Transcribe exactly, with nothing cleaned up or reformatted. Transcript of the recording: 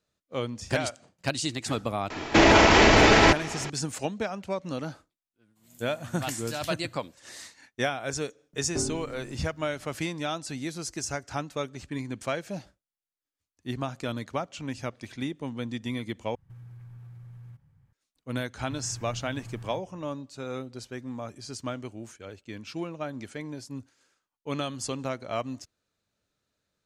Und kann, ja, ich, kann ich dich nächstes Mal beraten. Kann ich das ein bisschen fromm beantworten, oder? Ja. Was da bei dir kommt. Ja, also es ist so, ich habe mal vor vielen Jahren zu Jesus gesagt, handwerklich bin ich eine Pfeife. Ich mache gerne Quatsch und ich habe dich lieb und wenn die Dinge gebraucht. Und er kann es wahrscheinlich gebrauchen und äh, deswegen ist es mein Beruf. Ja, ich gehe in Schulen rein, Gefängnissen und am Sonntagabend